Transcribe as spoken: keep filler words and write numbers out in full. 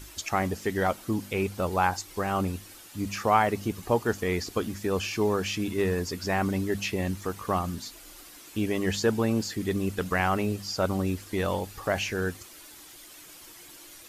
trying to figure out who ate the last brownie. You try to keep a poker face, but you feel sure she is examining your chin for crumbs. Even your siblings who didn't eat the brownie suddenly feel pressured